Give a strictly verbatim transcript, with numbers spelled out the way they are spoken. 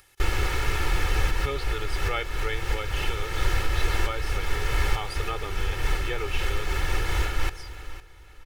First in a striped grey and white shirt, which is bicycle, past another man in a yellow shirt and